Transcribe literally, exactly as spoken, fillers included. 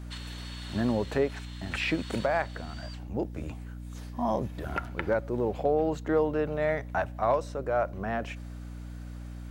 And then we'll take and shoot the back on it. We'll be all done. We've got the little holes drilled in there. I've also got matched